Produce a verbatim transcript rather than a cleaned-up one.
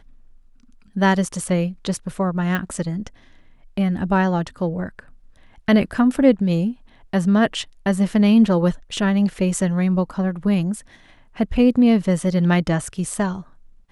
That is to say, just before my accident, in a biological work. And it comforted me as much as if an angel with shining face and rainbow-colored wings had paid me a visit in my dusky cell.